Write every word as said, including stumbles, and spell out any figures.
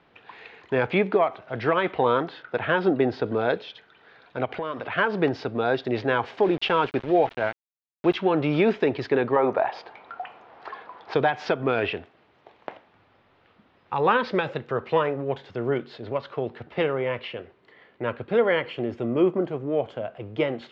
Now, if you've got a dry plant that hasn't been submerged and a plant that has been submerged and is now fully charged with water, which one do you think is going to grow best? So that's submersion. Our last method for applying water to the roots is what's called capillary action. Now, capillary action is the movement of water against